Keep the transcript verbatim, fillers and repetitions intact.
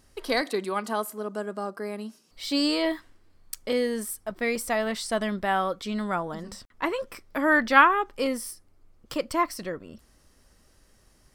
The character, do you want to tell us a little bit about Granny? She is a very stylish Southern belle, Gena Rowland. Mm-hmm. I think her job is kit taxidermy.